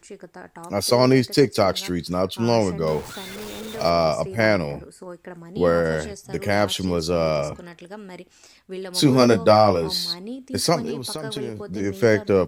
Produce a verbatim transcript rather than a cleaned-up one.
I saw on these TikTok streets not too long ago uh, a panel where the caption was uh, two hundred dollars. It's something, it was something to the effect of